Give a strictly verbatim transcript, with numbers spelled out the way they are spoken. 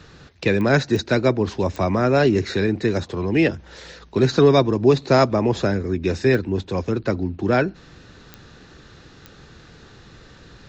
que además destaca por su afamada y excelente gastronomía. Con esta nueva propuesta vamos a enriquecer nuestra oferta cultural